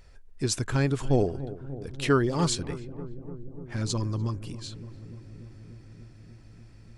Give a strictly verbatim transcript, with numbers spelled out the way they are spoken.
is the kind of hold that curiosity has on the monkeys.